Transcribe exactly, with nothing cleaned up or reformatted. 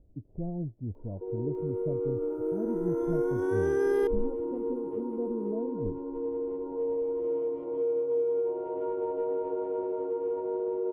you challenged yourself to listen to something out of your comfort zone, perhaps something in another language.